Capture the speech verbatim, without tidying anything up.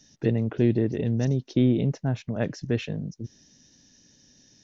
been included in many key international exhibitions.